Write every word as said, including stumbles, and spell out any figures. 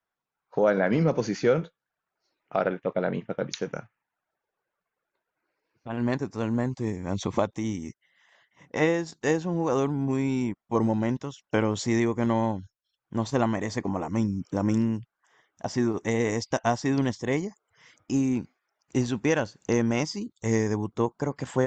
Juega en la misma posición, ahora le toca la misma camiseta. Totalmente, totalmente. Ansu Fati es, es un jugador muy por momentos, pero sí digo que no, no se la merece como Lamine. Lamine ha sido, eh, esta- ha sido una estrella. Y, y si supieras, eh, Messi eh, debutó, creo que fue